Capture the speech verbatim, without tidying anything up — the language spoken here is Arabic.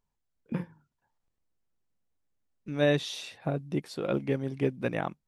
ماشي، هديك سؤال جميل جدا يا عم.